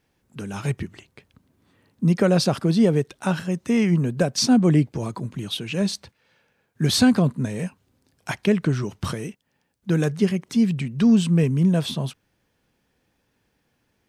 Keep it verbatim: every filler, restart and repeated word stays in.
de la République. Nicolas Sarkozy avait arrêté une date symbolique pour accomplir ce geste, le cinquantenaire, à quelques jours près, de la directive du douze mai mille neuf cent soixante.